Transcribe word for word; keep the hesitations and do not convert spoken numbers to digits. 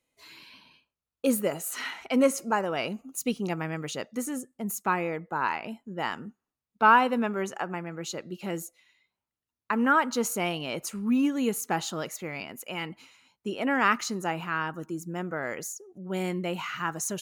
is this. And this, by the way, speaking of my membership, this is inspired by them, by the members of my membership, because I'm not just saying it. It's really a special experience. And the interactions I have with these members when they have a social